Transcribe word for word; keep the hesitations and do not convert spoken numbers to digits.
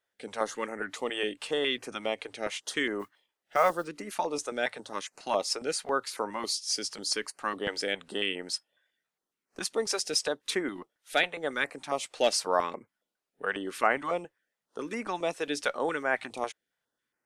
Macintosh one twenty-eight K to the Macintosh two. However, the default is the Macintosh Plus, and this works for most System six programs and games. This brings us to step two, finding a Macintosh Plus ROM. Where do you find one? The legal method is to own a Macintosh